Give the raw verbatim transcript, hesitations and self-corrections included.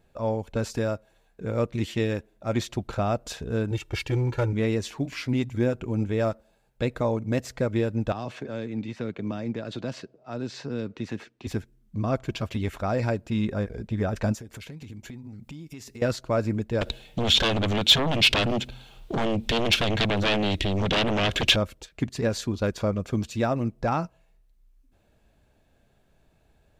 auch, dass der örtliche Aristokrat äh, nicht bestimmen kann, wer jetzt Hufschmied wird und wer Bäcker und Metzger werden darf äh, in dieser Gemeinde. Also das alles, äh, diese, diese marktwirtschaftliche Freiheit, die, äh, die wir als ganz selbstverständlich empfinden, die ist erst quasi mit der industriellen Revolution entstanden. Und dementsprechend kann man sagen, die moderne Marktwirtschaft gibt es erst so seit zweihundertfünfzig Jahren. Und da